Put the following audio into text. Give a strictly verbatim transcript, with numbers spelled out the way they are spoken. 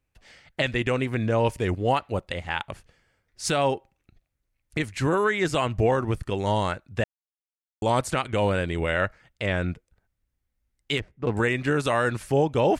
and they don't even know if they want what they have. So if Drury is on board with Gallant, then Gallant's not going anywhere. And if the Rangers are in full go